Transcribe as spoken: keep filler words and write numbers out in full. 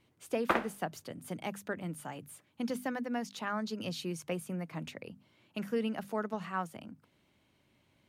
Stay for the substance and expert insights into some of the most challenging issues facing the country, including affordable housing.